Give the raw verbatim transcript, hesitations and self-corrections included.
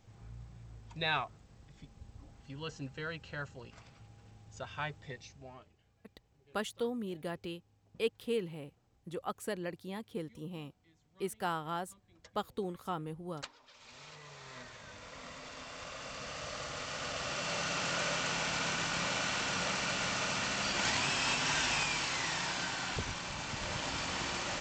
Now, if you, if you listen very carefully, it's a high-pitched whine. Pashto मीरगाटे एक खेल है जो अक्सर लड़कियां खेलती हैं। इसका आगाज़ पख्तूनख्वा में हुआ।